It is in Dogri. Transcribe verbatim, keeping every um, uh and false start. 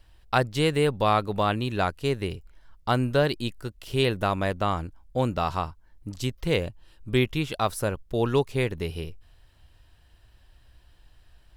अज्जै दे बागवानी इलाके दे अंदर इक खेल दा मैदान होंदा हा जित्थै ब्रिटिश अफसर पोलो खेढदे हे।